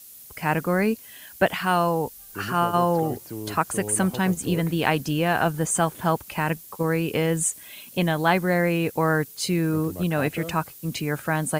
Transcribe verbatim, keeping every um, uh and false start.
category, but how how toxic sometimes even the idea of the self-help category is in a library, or to, you know, if you're talking to your friends, like